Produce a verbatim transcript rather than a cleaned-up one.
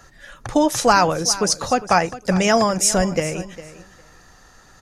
Paul Flowers was caught by the Mail on Sunday